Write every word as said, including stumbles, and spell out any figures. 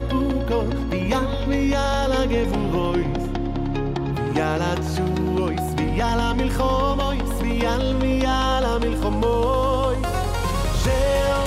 Puko, vial vial הגבורויס, vial התשורויס, vial המלחומויס, vial vial המלחומויס.